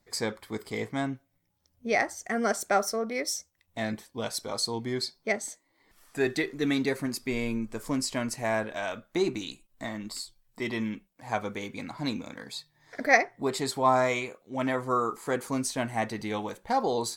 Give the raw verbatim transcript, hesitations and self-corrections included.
Except with cavemen? Yes, and less spousal abuse. And less spousal abuse? Yes. The di- the main difference being the Flintstones had a baby, and they didn't have a baby in the Honeymooners. Okay. Which is why whenever Fred Flintstone had to deal with Pebbles,